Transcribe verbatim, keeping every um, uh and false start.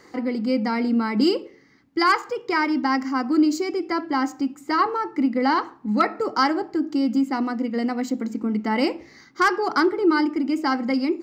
ಗಳಿಗೆ ದಾಳಿ ಮಾಡಿ ಪ್ಲಾಸ್ಟಿಕ್ ಕ್ಯಾರಿ ಬ್ಯಾಗ್ ಹಾಗೂ ನಿಷೇಧಿತ ಪ್ಲಾಸ್ಟಿಕ್ ಸಾಮಗ್ರಿಗಳ ಒಟ್ಟು ಅರವತ್ತು ಕೆಜಿ ಸಾಮಗ್ರಿಗಳನ್ನು ವಶಪಡಿಸಿಕೊಂಡಿದ್ದಾರೆ ಹಾಗೂ ಅಂಗಡಿ ಮಾಲೀಕರಿಗೆ ಸಾವಿರದ ಎಂಟು